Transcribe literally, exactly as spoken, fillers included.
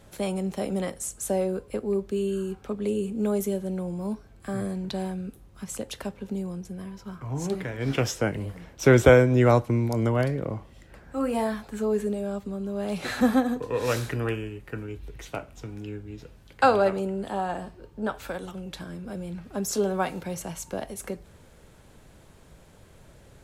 thing in thirty minutes, so it will be probably noisier than normal, and um, I've slipped a couple of new ones in there as well. Oh, so, okay, interesting. Yeah. So is there a new album on the way, or? Oh yeah, there's always a new album on the way. When can we can we expect some new music? Oh, I mean, uh, not for a long time. I mean, I'm still in the writing process, but it's good